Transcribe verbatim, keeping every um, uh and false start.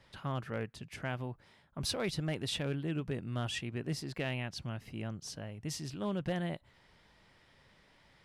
hard road to travel. I'm sorry to make the show a little bit mushy, but this is going out to my fiancée. This is Lorna Bennett.